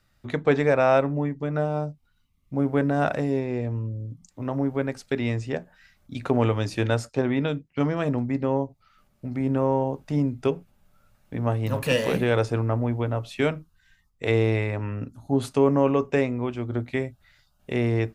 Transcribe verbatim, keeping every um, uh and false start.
que puede llegar a dar muy buena, muy buena, eh, una muy buena experiencia. Y como lo mencionas, que el vino, yo me imagino un vino, un vino tinto, me imagino Ok. que puede llegar a ser una muy buena opción. Em, justo no lo tengo, yo creo que eh,